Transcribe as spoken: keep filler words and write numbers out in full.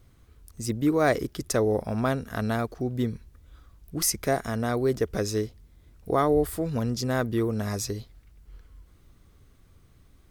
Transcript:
Zibiwa a ɛkita wɔ ɔman anaa kuo bi mu. Wo sika anaa w'agyapadze. Wɔawɔfo hɔn gyinabea n'adze.